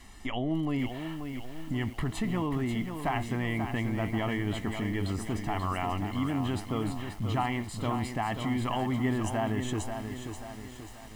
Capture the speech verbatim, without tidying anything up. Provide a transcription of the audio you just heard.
The only, only, you know, particularly fascinating thing that the audio description gives us this time around, even just those giant stone statues, all we get is that it's just